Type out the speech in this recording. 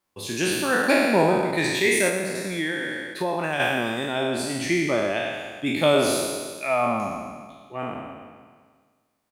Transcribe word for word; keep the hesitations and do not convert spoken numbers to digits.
So just for a quick moment, because Chase Edmonds, two year, twelve and a half million, I was intrigued by that because, um, well,